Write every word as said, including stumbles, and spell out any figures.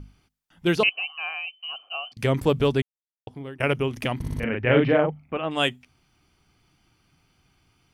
There's also Gunpla building who learned how to build Gunpla in a dojo, but I'm like,